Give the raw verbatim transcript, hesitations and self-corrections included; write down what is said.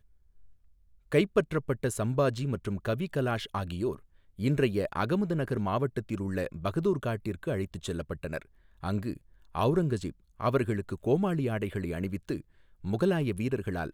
கைப்பற்றப்பட்ட சம்பாஜி மற்றும் கவி கலாஷ் ஆகியோர் இன்றைய அகமதுநகர் மாவட்டத்தில் உள்ள பகதூர்காட்டிற்கு அழைத்துச் செல்லப்பட்டனர், அங்கு அவுரங்கசீப் அவர்களுக்கு கோமாளி ஆடைகளை அணிவித்து முகலாய வீரர்களால்